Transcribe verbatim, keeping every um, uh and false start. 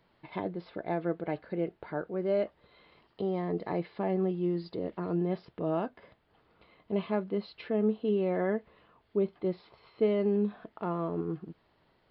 I've had this forever, but I couldn't part with it. And I finally used it on this book. And I have this trim here with this thin um,